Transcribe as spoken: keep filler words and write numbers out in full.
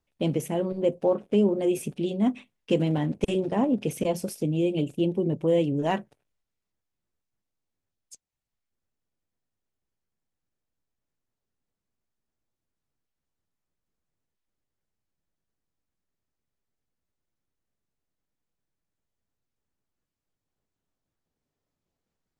empezar un deporte, una disciplina que me mantenga y que sea sostenida en el tiempo y me pueda ayudar.